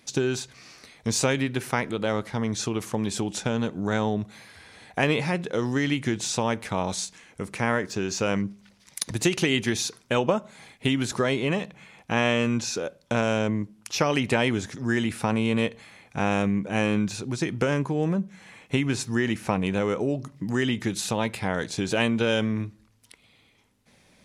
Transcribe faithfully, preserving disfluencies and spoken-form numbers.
and so did the fact that they were coming sort of from this alternate realm. And it had a really good side cast of characters, um, particularly Idris Elba. He was great in it, and um, Charlie Day was really funny in it. Um, and was it Bern Gorman? He was really funny. They were all really good side characters, and um,